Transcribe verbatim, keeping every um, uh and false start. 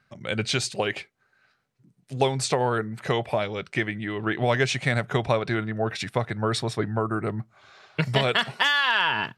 Um, and it's just like Lone Star and Copilot giving you a re- well, I guess you can't have Copilot do it anymore because you fucking mercilessly murdered him. But